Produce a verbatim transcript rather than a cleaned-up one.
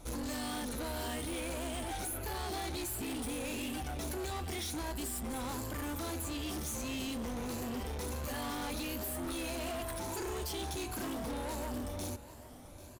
На дворе стало веселей, но пришла весна, проводив зиму. Тает снег, ручейки кругом,